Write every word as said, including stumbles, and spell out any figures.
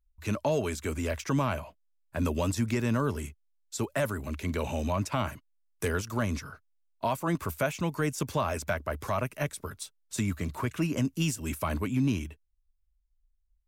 can always go the extra mile, and the ones who get in early so everyone can go home on time. There's Grainger, offering professional-grade supplies backed by product experts so you can quickly and easily find what you need.